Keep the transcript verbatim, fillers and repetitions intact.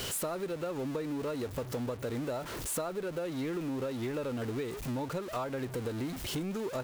ಸಾವಿರದ ಒಂಬೈನೂರ ಎಪ್ಪತ್ತೊಂಬತ್ತರಿಂದ ಸಾವಿರದ ಏಳುನೂರ ಏಳರ ನಡುವೆ ಮೊಘಲ್ ಆಡಳಿತದಲ್ಲಿ ಹಿಂದೂ